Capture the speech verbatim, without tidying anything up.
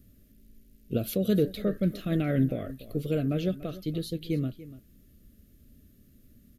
La forêt de Turpentine Iron Bark couvrait la majeure partie de ce qui est maintenant.